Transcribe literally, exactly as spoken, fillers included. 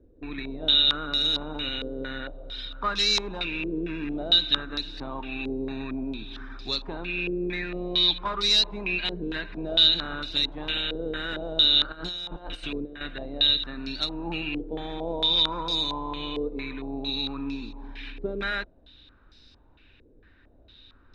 قليلا ما تذكرون وكم من قرية أهلكناها فجاءها بأسنا بياتا أو هم قائلون فما